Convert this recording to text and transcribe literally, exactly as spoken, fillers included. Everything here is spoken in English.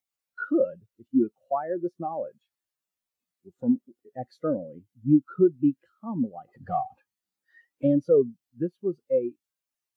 could, if you acquire this knowledge from externally, you could become like God. And so this was a